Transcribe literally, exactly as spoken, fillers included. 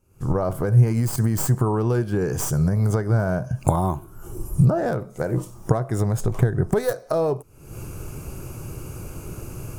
rough, and he used to be super religious and things like that. Wow. No, yeah, Eddie Brock is a messed up character. But yeah, uh,